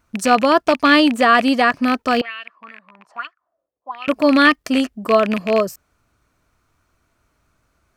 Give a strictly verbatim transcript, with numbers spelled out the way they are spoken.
जब तपाईँ जारी राख्न तयार हुनुहुन्छ, अर्कोमा क्लिक गर्नुहोस्।